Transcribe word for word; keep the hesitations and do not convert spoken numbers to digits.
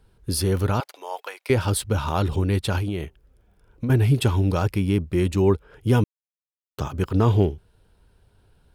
زیورات موقع کے حسب حال ہونے چاہئیں۔ میں نہیں چاہوں گا کہ یہ بے جوڑ یا مطابق نہ ہوں۔